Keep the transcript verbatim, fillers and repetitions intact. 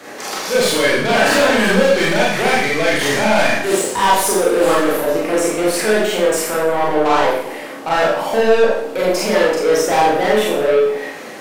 This way, not turning and whipping, not dragging legs behind. It's absolutely wonderful because it gives her a chance for a normal life. Our whole intent is that eventually